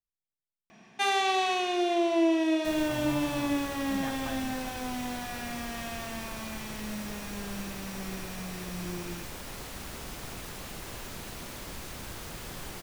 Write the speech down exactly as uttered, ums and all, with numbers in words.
อยากไป